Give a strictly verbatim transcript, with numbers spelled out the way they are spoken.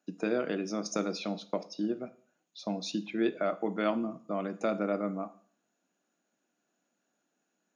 Les universités et les installations sportives sont situées à Auburn dans l'État d'Alabama.